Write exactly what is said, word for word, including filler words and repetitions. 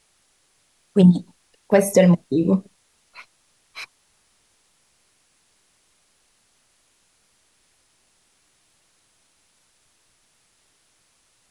Quindi questo è il motivo.